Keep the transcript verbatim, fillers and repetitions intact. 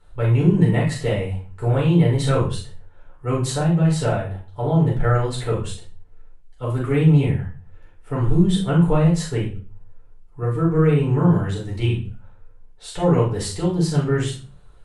By noon the next day, Gawain and his host rode side by side along the perilous coast of the grey mere, from whose unquiet sleep reverberating murmurs of the deep startled the still December's